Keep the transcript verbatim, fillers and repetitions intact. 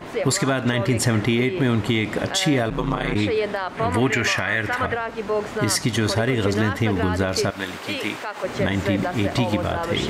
उसके बाद उन्नीस सौ अठहत्तर में उनकी एक अच्छी एल्बम आई, वो जो शायर था। इसकी जो सारी गज़लें थी वो गुलजार साहब ने लिखी थी। उन्नीस सौ अस्सी की बात है।